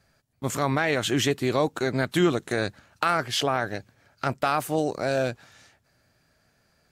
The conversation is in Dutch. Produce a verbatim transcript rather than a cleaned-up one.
Mevrouw Meijers, u zit hier ook uh, natuurlijk uh, aangeslagen aan tafel. Uh,